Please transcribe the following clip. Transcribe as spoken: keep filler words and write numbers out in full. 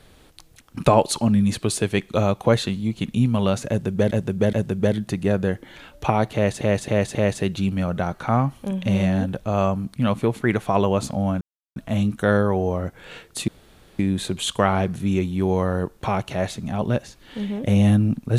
thoughts on any specific uh, question, you can email us at the better at the better at the better together podcast has has has at gmail dot com. Mm-hmm. And um, you know, feel free to follow us on Anchor or to, to subscribe via your podcasting outlets. Mm-hmm. And let's